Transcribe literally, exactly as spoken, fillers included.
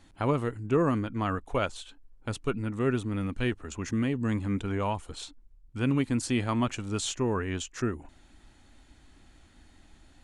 However, Durham, at my request, has put an advertisement in the papers which may bring him to the office. Then we can see how much of this story is true.